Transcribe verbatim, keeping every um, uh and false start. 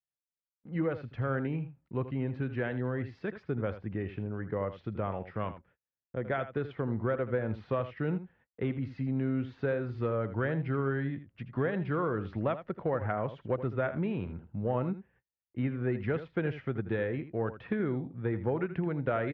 U S attorney looking into the January sixth investigation in regards to Donald Trump. I got this from Greta Van Susteren. A B C News says uh, grand jury grand jurors left the courthouse. What does that mean? One, either they just finished for the day, or two, they voted to indict